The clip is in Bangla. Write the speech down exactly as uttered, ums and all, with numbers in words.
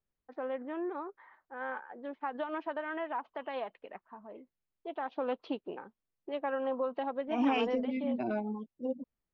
চলাচলের জন্য আহ যে সা- জনসাধারণের রাস্তাটাই আটকে রাখা হয়, যেটা আসলে ঠিক না। যে কারণে বলতে হবে যে হ্যাঁ হ্যাঁ, এই আমাদের যে দেশের।